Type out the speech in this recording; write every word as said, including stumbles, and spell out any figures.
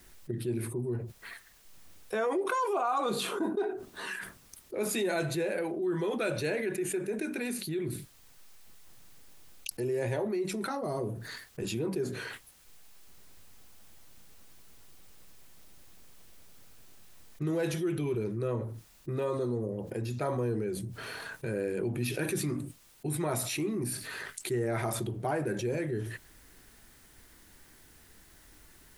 Porque ele ficou gordo. É um cavalo, tipo... Assim, a Ja- o irmão da Jagger tem setenta e três quilos. Ele é realmente um cavalo. É gigantesco. Não é de gordura, não. Não, não, não, não. É de tamanho mesmo. É, o bicho... é que assim, os mastins, que é a raça do pai da Jagger,